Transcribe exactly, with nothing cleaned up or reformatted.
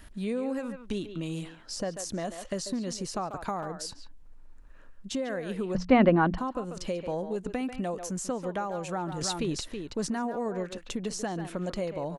"You have beat me," said Smith as soon as he saw the cards. Jerry, who was standing on top of the table with the banknotes and silver dollars round his feet, was now ordered to descend from the table.